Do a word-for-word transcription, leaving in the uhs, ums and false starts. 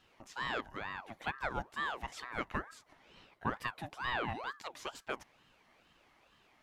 du calendrier version vacances, où toutes les équipes s'expédient.